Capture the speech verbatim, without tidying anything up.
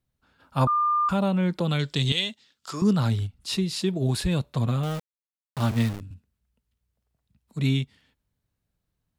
아, 하란을 떠날 때에 그 나이 칠십오 세였더라. 아멘. 우리